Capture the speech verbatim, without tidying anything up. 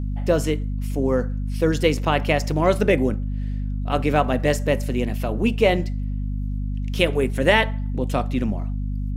does it for Thursday's podcast. Tomorrow's the big one. I'll give out my best bets for the N F L weekend. Can't wait for that. We'll talk to you tomorrow.